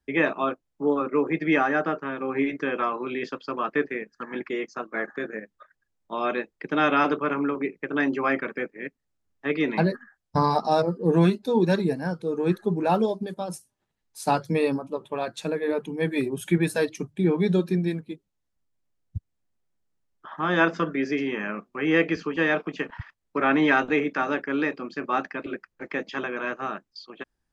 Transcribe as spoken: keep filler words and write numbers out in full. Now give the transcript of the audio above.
ठीक है। और वो रोहित भी आ जाता था, रोहित राहुल ये सब सब आते थे, सब मिलके एक साथ बैठते थे। और कितना रात भर हम लोग कितना एंजॉय करते थे, है कि नहीं। अरे हाँ, और रोहित तो उधर ही है ना, तो रोहित को बुला लो अपने पास साथ में, मतलब थोड़ा अच्छा लगेगा तुम्हें भी, उसकी भी शायद छुट्टी होगी दो तीन दिन की। हाँ यार, सब बिजी ही है। वही है कि सोचा यार कुछ पुरानी यादें ही ताज़ा कर ले, तुमसे बात कर ले- करके अच्छा लग रहा था, सोचा